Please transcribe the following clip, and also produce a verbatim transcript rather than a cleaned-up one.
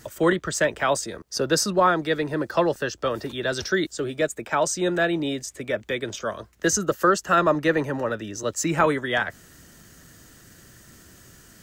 forty percent calcium. So this is why I'm giving him a cuttlefish bone to eat as a treat, so he gets the calcium that he needs to get big and strong. This is the first time I'm giving him one of these. Let's see how he reacts.